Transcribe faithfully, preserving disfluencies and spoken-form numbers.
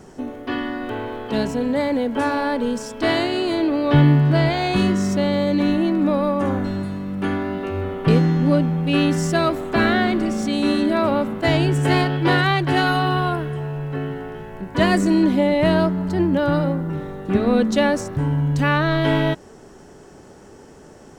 Doesn't anybody stay in one place anymore? It would be so fine to see your face at my door. It doesn't help to know you're just tired.